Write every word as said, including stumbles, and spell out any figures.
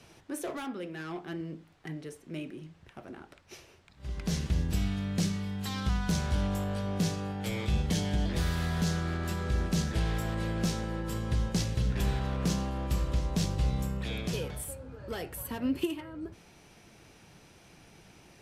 We'll stop rambling now and, and just maybe have a nap. It's like seven p.m.